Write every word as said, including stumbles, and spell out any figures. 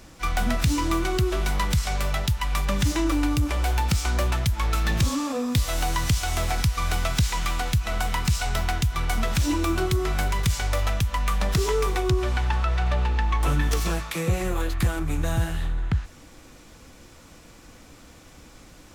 Cuando vaqueo al caminar,